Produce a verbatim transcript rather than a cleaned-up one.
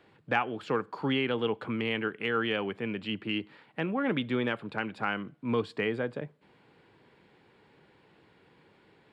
that will sort of create a little commander area within the G P. And we're going to be doing that from time to time, most days, I'd say.